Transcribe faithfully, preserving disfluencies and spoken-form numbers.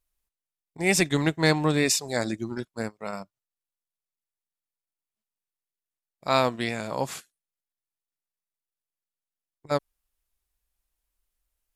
Neyse gümrük memuru diye isim geldi. Gümrük memuru abi. Abi ya of.